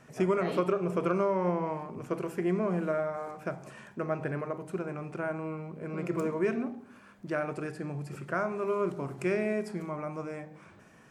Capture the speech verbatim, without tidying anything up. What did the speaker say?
Sí, bueno, nosotros nosotros no, nosotros seguimos en la... O sea, nos mantenemos la postura de no entrar en un, en un equipo de gobierno. Ya el otro día estuvimos justificándolo, el porqué, estuvimos hablando de...